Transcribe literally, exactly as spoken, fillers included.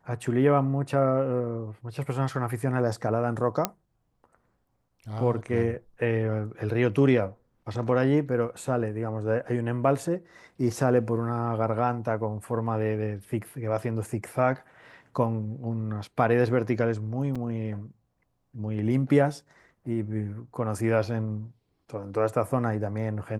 A Chuli llevan mucha, eh, muchas personas con afición a la escalada en roca, Ah, claro. porque eh, el río Turia pasa por allí, pero sale, digamos, de- hay un embalse y sale por una garganta con forma de, de zig- que va haciendo zigzag, con unas paredes verticales muy, muy, muy limpias y eh, conocidas en, to- en toda esta zona y también gente